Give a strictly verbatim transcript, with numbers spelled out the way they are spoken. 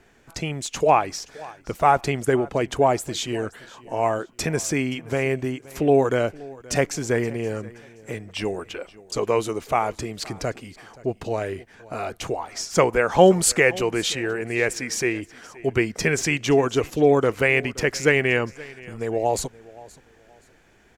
teams twice. The five teams they will play twice this year are Tennessee, Vandy, Florida, Texas A and M, and Georgia. So those are the five teams Kentucky will play uh, twice. So their home schedule this year in the S E C will be Tennessee, Georgia, Florida, Vandy, Texas A and M, and they will also